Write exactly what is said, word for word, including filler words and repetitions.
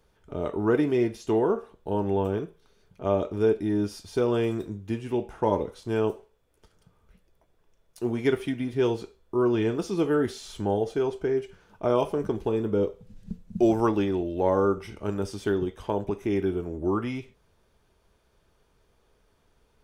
uh, ready-made store online uh, that is selling digital products. Now, we get a few details early in. This is a very small sales page. I often complain about overly large, unnecessarily complicated and wordy